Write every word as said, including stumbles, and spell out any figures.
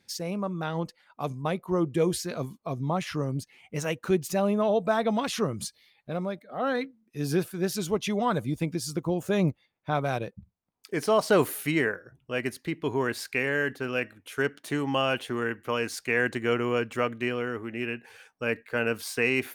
same amount of micro dose of, of mushrooms as I could selling the whole bag of mushrooms. And I'm like, all right, is this, this is what you want. If you think this is the cool thing, have at it. It's also fear. Like, it's people who are scared to like trip too much, who are probably scared to go to a drug dealer, who need it like kind of safe.